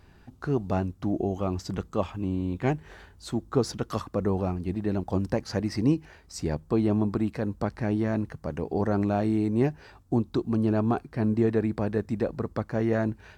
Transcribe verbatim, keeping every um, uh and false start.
Suka bantu orang, sedekah ni kan, suka sedekah kepada orang. Jadi dalam konteks hadis ini, siapa yang memberikan pakaian kepada orang lain ya untuk menyelamatkan dia daripada tidak berpakaian,